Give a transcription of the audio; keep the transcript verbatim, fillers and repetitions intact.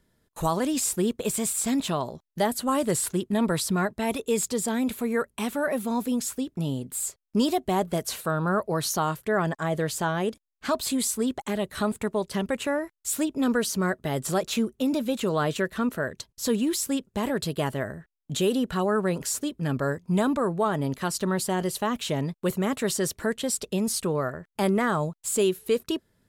Quality sleep is essential. That's why the Sleep Number Smart Bed is designed for your ever-evolving sleep needs. Need a bed that's firmer or softer on either side? Helps you sleep at a comfortable temperature? Sleep Number Smart Beds let you individualize your comfort, so you sleep better together. J D Power ranks Sleep Number number one in customer satisfaction with mattresses purchased in-store. And now, save fifty percent